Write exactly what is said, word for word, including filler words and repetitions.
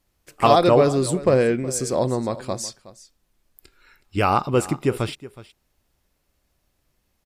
Gerade glaub, bei so Superhelden ist das auch nochmal krass. Ja, aber es gibt ja verschiedene